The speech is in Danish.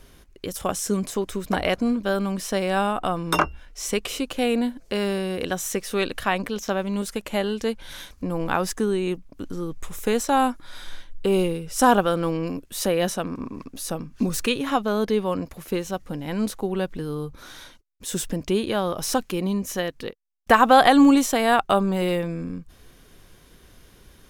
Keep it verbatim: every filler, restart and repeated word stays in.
jeg tror siden to tusind og atten, været nogle sager om sexchikane, øh, eller seksuelle krænkelser, hvad vi nu skal kalde det. Nogle afskedigede professorer. Øh, så har der været nogle sager, som, som måske har været det, hvor en professor på en anden skole er blevet suspenderet og så genindsat. Der har været alle mulige sager om, øh,